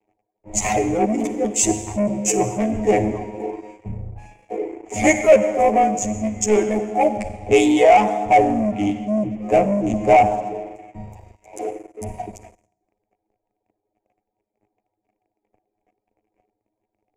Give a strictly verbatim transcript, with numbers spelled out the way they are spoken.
자연이 역시 풍조한데 해가 떨어지기 전에 꼭 해야 할 일이 있답니다.